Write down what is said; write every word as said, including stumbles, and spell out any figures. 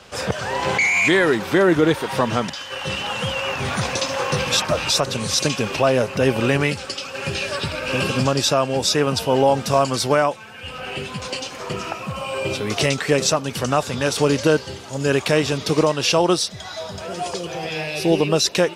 Very, very good effort from him. Such an instinctive player, David Lemmy. Been for the Money Samoa Sevens for a long time as well. So he can create something from nothing. That's what he did on that occasion. Took it on his shoulders. Saw the missed kick.